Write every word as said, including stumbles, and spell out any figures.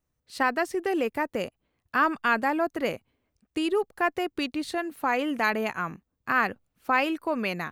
ᱥᱟᱫᱟᱥᱤᱫᱟᱹ ᱞᱮᱠᱟᱛᱮ, ᱟᱢ ᱟᱫᱟᱞᱚᱛ ᱨᱮ ᱛᱤᱨᱩᱵ ᱠᱟᱛᱮ ᱯᱤᱴᱤᱥᱚᱱ ᱯᱷᱟᱭᱤᱞ ᱫᱟᱲᱮᱭᱟᱜ ᱟᱢ ᱟᱨ ᱯᱷᱟᱭᱤᱞ ᱠᱚ ᱢᱮᱱᱟ ᱾